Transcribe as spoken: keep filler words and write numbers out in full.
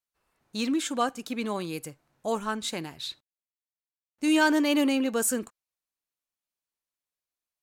yirmi Şubat iki bin on yedi Orhan Şener. Dünyanın en önemli basın